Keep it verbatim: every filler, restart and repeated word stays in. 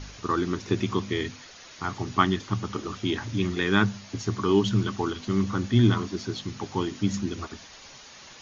problema estético que acompaña esta patología. Y en la edad que se produce en la población infantil a veces es un poco difícil de manejar.